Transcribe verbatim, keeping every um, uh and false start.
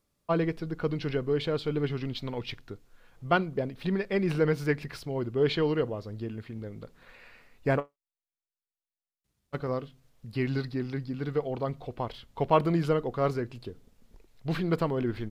hale getirdi kadın çocuğa böyle şeyler söyledi ve çocuğun içinden o çıktı. Ben yani filmin en izlemesi zevkli kısmı oydu. Böyle şey olur ya bazen gerilim filmlerinde. Yani ne kadar gerilir gerilir gerilir ve oradan kopar. Kopardığını izlemek o kadar zevkli ki. Bu film de tam öyle bir film.